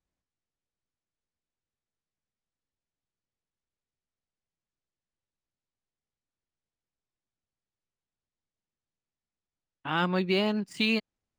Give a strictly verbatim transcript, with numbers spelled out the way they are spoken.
Ah, muy bien, sí.